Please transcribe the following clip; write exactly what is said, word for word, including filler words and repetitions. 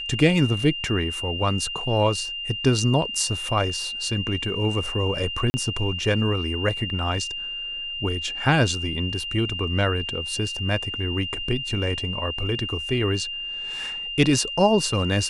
To gain the victory for one's cause, it does not suffice simply to overthrow a principle generally recognized, which has the indisputable merit of systematically recapitulating our political theories. It is also necessary